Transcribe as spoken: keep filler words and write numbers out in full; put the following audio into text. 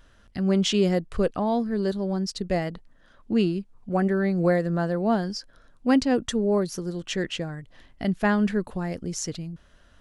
And when she had put all her little ones to bed, we, wondering where the mother was, went out towards the little churchyard, and found her quietly sitting.